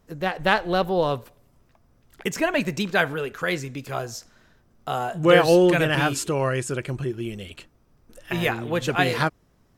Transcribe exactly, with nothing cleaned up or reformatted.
that that level of it's going to make the deep dive really crazy because uh, we're all going to have stories that are completely unique. And yeah, which I have